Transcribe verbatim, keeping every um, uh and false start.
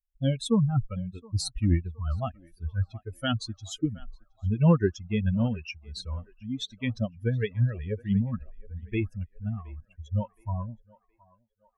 Now it so happened at this period of my life that I took a fancy to swimming, and in order to gain a knowledge of this art, I used to get up very early every morning and bathe in a canal which was not far off.